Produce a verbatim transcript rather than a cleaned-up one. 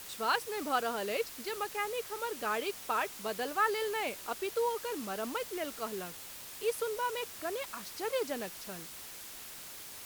विश्वास नहि भऽ रहल अछि जे मैकेनिक हमर गाड़ीक पार्ट बदलबा लेल नहि अपितु ओकर मरम्मति लेल कहलक। ई सुनबामे कने आश्चर्यजनक छल।